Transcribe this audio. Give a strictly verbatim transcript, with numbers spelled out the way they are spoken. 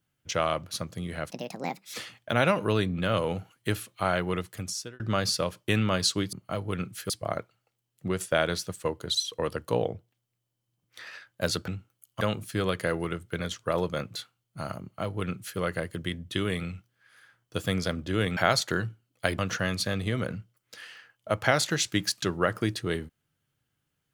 job, something you have to do to live. And I don't really know if I would have considered myself in my sweet spot. I wouldn't feel spot with that as the focus or the goal. As a, I don't feel like I would have been as relevant. Um, I wouldn't feel like I could be doing the things I'm doing. Pastor, I don't transcend human. A pastor speaks directly to a